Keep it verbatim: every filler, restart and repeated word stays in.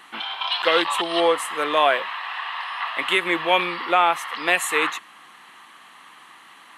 go towards the light and give me one last message.